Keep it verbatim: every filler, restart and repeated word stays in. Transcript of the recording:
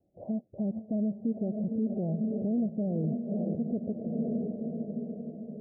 Hashtag Spanish People Cathedral, Buenos Aires. Ticket